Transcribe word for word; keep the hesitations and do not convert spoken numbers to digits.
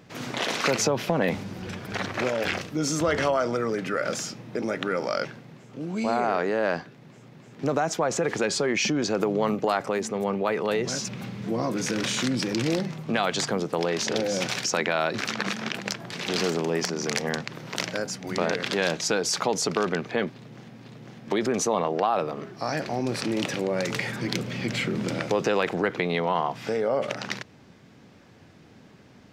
That's so funny. Well, this is like how I literally dress in like real life. Weird. Wow, yeah. No, that's why I said it, because I saw your shoes had the one black lace and the one white lace. What? Wow, is there shoes in here? No, it just comes with the laces. Yeah. It's like, uh, it just has the laces in here. That's weird. But yeah, it's, uh, it's called Suburban Pimp. We've been selling a lot of them. I almost need to like take a picture of that. Well, they're like ripping you off. They are.